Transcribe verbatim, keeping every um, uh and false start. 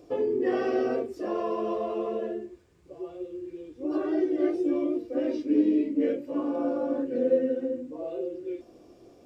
Von der Zahl, weil es so verschwiegene Pfade,